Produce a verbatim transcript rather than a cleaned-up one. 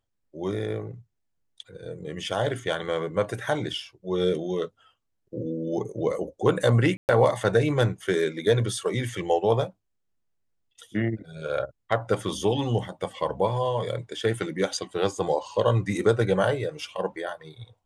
ومش عارف يعني ما, ما بتتحلش و... و... و... وكون امريكا واقفه دايما في لجانب اسرائيل في الموضوع ده، مم. حتى في الظلم وحتى في حربها. يعني انت شايف اللي بيحصل في غزه مؤخرا، دي اباده جماعيه مش حرب يعني.